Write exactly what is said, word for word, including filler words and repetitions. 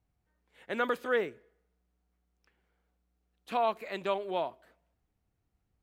And number three, talk and don't walk.